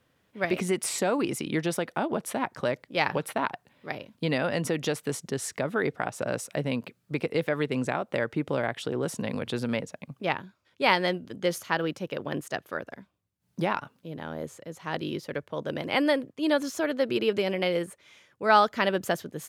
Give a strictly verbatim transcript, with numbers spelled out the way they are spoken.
Right. Because it's so easy. You're just like, oh, what's that? Click. Yeah. What's that? Right. You know, and so just this discovery process, I think, because if everything's out there, people are actually listening, which is amazing. Yeah. Yeah. And then this, how do we take it one step further? Yeah. You know, is is how do you sort of pull them in? And then, you know, the sort of the beauty of the internet is we're all kind of obsessed with this